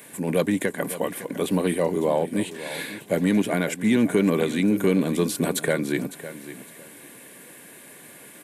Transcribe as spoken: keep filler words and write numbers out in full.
Und da bin ich gar kein Freund von. Das mache ich auch überhaupt nicht. Bei mir muss einer spielen können oder singen können, ansonsten hat es keinen Sinn.